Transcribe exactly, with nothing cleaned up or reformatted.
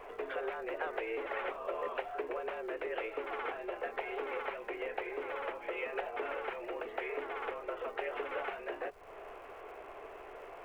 خلاني أبي وأنا ما دري أنا أبي قلبي يبي روحي أنا أموت فيه صوت خطير أنا